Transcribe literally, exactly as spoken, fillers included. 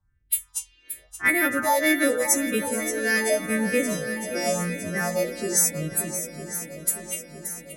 Ana gudanar da lokacin bikin ranar Bindimu bayan ranar Kirsimeti.